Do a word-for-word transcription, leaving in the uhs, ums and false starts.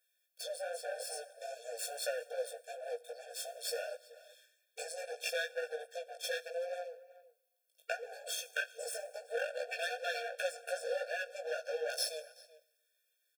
这件事是哪里有出现过，就并没有可能出现。Is it a trend that the people checking on? I don't know. Listen, the girl that came out here, because what happened, what I see.